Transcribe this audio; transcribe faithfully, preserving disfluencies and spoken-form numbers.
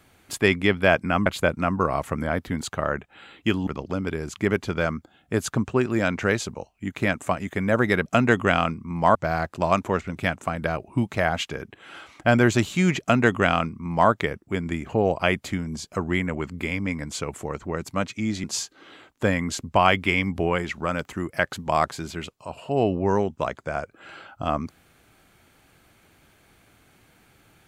they give that number, that number off from the iTunes card, you know where the limit is, give it to them. It's completely untraceable. You can't find, you can never get an underground mark back. Law enforcement can't find out who cached it. And there's a huge underground market in the whole iTunes arena with gaming and so forth, where it's much easier. Things, buy Game Boys, run it through Xboxes. There's a whole world like that. Um,